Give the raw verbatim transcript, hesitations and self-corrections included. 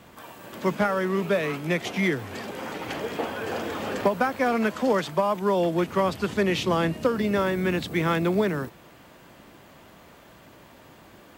for Paris-Roubaix next year. While back out on the course, Bob Roll would cross the finish line thirty-nine minutes behind the winner.